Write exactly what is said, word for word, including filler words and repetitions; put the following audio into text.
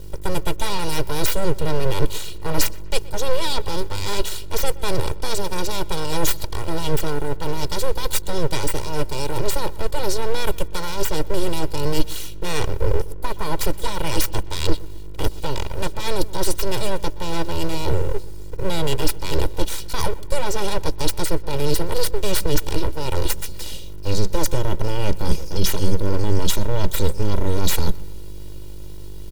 että kellonaikaan syntyminen olisi pikkusen helpompaa. Ja sitten toisaalta jos ajatellaan just Länsi-Euroopan aika, se on kaksi tuntia se aikaero, niin se on, kyllä se on merkittävä asia, että mihin aikaan ne, ne kokoukset järjestetään. Että ne painottaa sitten sinne iltapäivään ja näin edespäin. Että se, kyllä se helpottaisi tosi paljon esimerkiksi Disneystä ihan varmasti. Ja siis Keski-Euroopan aika, missä on kuulemma muun muassa Ruotsi, Norja ja Saksa.